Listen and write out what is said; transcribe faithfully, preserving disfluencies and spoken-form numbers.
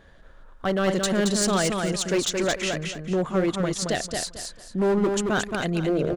I neither turned aside from the straight direction, nor hurried my steps, nor looked back any more.